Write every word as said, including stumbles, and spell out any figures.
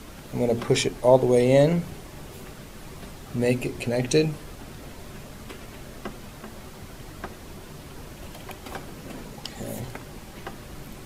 I'm going to push it all the way in, make it connected.